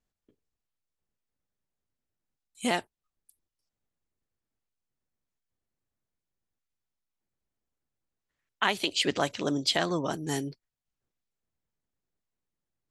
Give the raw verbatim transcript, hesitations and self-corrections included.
Yeah. I think she would like a limoncello one then.